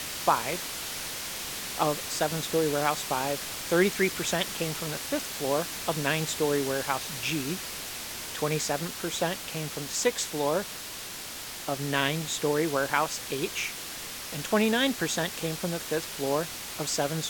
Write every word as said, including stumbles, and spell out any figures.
five of seven-story warehouse five. thirty-three percent came from the fifth floor of nine-story warehouse G. twenty-seven percent came from the sixth floor of nine-story warehouse H. And twenty-nine percent came from the fifth floor of seven-story